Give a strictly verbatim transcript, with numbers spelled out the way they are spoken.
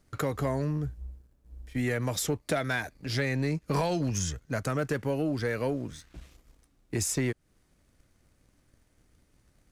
concombre, puis un morceau de tomate, gêné, rose. La tomate n'est pas rouge, elle est rose. Et c'est